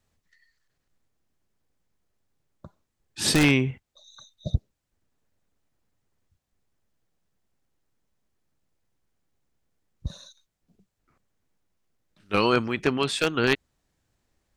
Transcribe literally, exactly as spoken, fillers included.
Sim. Não, é muito emocionante.